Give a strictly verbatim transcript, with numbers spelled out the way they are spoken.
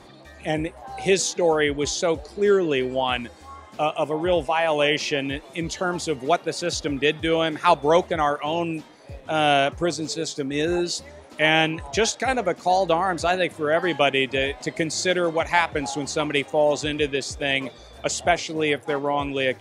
And his story was so clearly one uh, of a real violation in terms of what the system did to him, how broken our own uh, prison system is, and just kind of a call to arms, I think, for everybody to, to consider what happens when somebody falls into this thing, especially if they're wrongly accused.